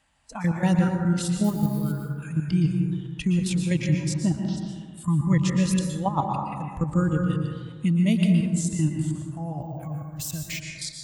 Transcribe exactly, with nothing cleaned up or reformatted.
I rather restore the word idea to its original sense, from which Mister Locke had perverted it in making it stand for all our perceptions.